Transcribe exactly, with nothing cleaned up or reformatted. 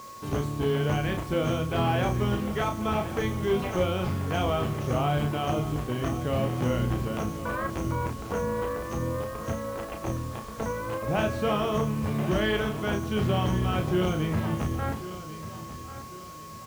Twisted and it turned, I often got my fingers burned. Now I'm trying not to think of turning them. Had some great adventures on my journey.